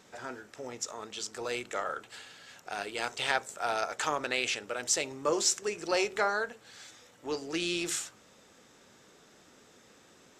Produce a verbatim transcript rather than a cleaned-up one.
one hundred points on just Glade Guard. Uh, you have to have uh, a combination, but I'm saying mostly Glade Guard will leave